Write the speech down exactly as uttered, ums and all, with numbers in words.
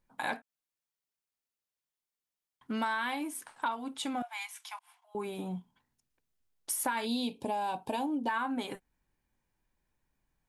A- Mas a última vez que eu fui sair pra, pra andar mesmo,